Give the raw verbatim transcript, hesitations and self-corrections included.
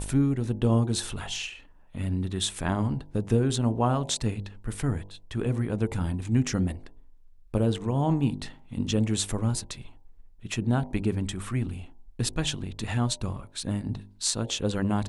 Food of the dog is flesh, and it is found that those in a wild state prefer it to every other kind of nutriment. But as raw meat engenders ferocity, it should not be given too freely, especially to house dogs and such as are not